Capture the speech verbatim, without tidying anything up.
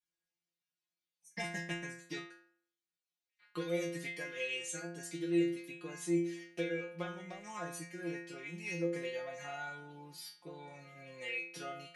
¿Cómo identificarme? Exacto, es que yo lo identifico así, pero vamos, vamos a decir que el electro indie es lo que le llaman house con electrónica